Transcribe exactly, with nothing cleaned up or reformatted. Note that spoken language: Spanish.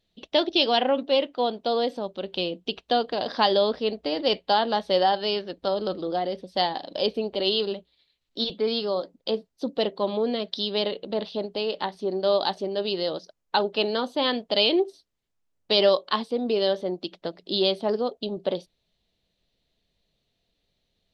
TikTok llegó a romper con todo eso, porque TikTok jaló gente de todas las edades, de todos los lugares, o sea, es increíble. Y te digo, es súper común aquí ver, ver gente haciendo, haciendo videos, aunque no sean trends, pero hacen videos en TikTok y es algo impresionante.